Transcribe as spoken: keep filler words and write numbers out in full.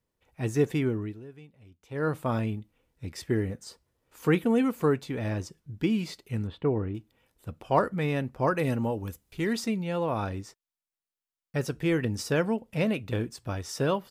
as if he were reliving a terrifying experience. Frequently referred to as Beast in the story, the part man, part animal with piercing yellow eyes has appeared in several anecdotes by self